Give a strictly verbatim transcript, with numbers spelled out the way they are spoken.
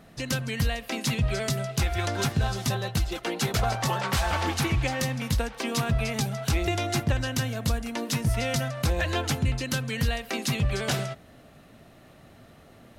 You know me life is you, girl. Give you good love, me tell the D J bring it back one time. Pretty girl, let me touch you again. Then you turn and now your body moving sane. I know me need to know me life is you, girl.